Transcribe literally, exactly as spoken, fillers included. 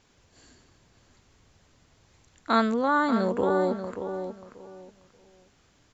онлайн урок